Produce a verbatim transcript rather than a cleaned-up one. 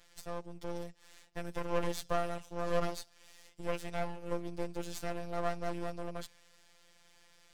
Estaba a punto de, de meter goles para las jugadoras y al final lo que intento es estar en la banda ayudando lo más